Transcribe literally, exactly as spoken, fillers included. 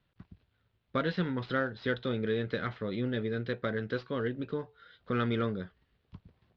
Parece mostrar cierto ingrediente afro y un evidente parentesco rítmico con la milonga.